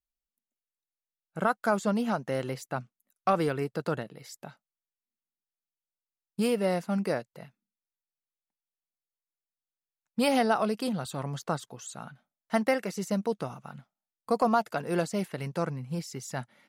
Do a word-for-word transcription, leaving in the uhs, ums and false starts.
Rakkaus on ihanteellista, avioliitto todellista. J W von Goethe. Miehellä oli kihlasormus taskussaan. Hän pelkäsi sen putoavan. Koko matkan ylös Eiffelin tornin hississä